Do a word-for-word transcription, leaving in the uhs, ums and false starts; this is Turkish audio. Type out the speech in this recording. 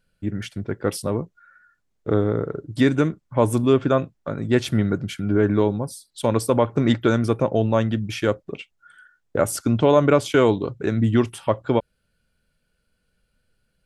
girmiştim tekrar sınava. Ee, girdim hazırlığı falan hani geçmeyeyim dedim şimdi belli olmaz. Sonrasında baktım ilk dönemi zaten online gibi bir şey yaptılar. Ya sıkıntı olan biraz şey oldu. Benim bir yurt hakkı